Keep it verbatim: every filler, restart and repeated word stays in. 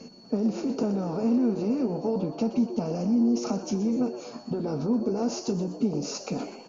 Elle fut alors élevée au rang de capitale administrative de la voblast de Pinsk.